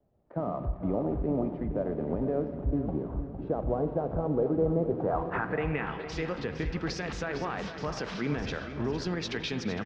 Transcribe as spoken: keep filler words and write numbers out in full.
Com. The only thing we treat better than Windows is you. Shop Lines dot com Labor Day Mega Sale. Happening now. Save up to fifty percent site-wide, plus a free measure. Rules and restrictions may apply.